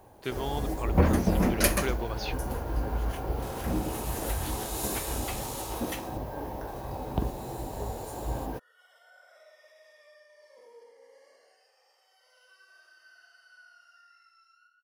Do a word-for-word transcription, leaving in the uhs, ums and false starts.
demande par le principe de la collaboration.